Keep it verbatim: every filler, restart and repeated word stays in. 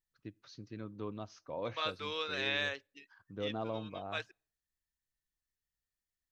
tipo, sentindo dor nas Uma costas, no dor, peito, né? E, dor e na não, não lombar. faz.